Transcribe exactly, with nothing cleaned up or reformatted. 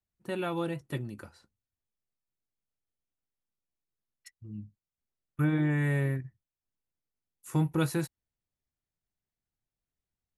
de labores técnicas. Mm. Fue, fue un proceso,